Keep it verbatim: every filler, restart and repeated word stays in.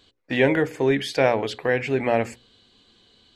The younger Philippe's style was gradually modified.